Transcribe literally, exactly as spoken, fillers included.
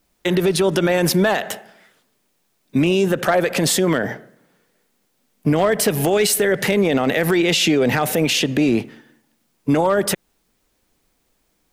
individual demands met, me, the private consumer, nor to voice their opinion on every issue and how things should be, nor to